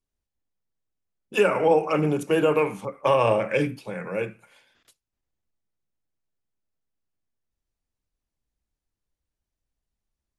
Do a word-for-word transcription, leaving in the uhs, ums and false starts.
Yeah, well, I mean, it's made out of uh eggplant, right?